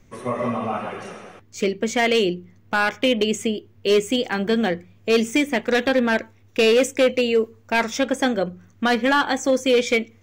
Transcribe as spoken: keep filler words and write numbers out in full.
ശില്പശാലയിൽ party D C, A C അംഗങ്ങൾ, L C സെക്രട്ടറിമാർ, K S K T U, കർഷക സംഘം, മഹിളാ അസോസിയേഷൻ,